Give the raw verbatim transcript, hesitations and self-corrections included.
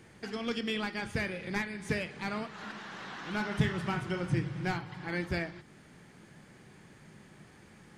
It's gonna look at me like I said it, and I didn't say it. I don't, I'm not gonna take responsibility. No, I didn't say it.